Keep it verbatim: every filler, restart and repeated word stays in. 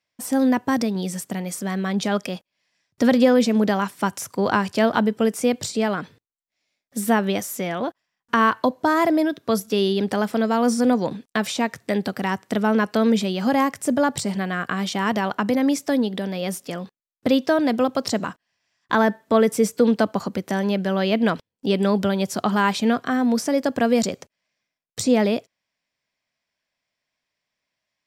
Hlásil napadení ze strany své manželky. Tvrdil, že mu dala facku a chtěl, aby policie přijela. Zavěsil a o pár minut později jim telefonoval znovu, avšak tentokrát trval na tom, že jeho reakce byla přehnaná a žádal, aby na místo nikdo nejezdil. Prý to nebylo potřeba, ale policistům to pochopitelně bylo jedno. Jednou bylo něco ohlášeno a museli to prověřit. Přijeli